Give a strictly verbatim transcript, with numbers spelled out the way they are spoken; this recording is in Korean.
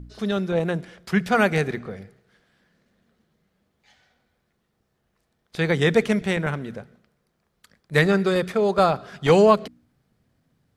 구 년도에는 불편하게 해드릴 거예요. 저희가 예배 캠페인을 합니다. 내년도에 표가 여호와께